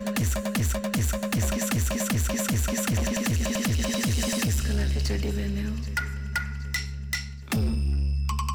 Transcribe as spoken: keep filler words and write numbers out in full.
किस कलर की चड्डी पहने हो?